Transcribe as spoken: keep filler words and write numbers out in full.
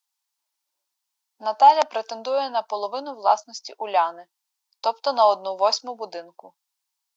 Наталя претендує на половину власності Уляни, тобто на одну восьму будинку.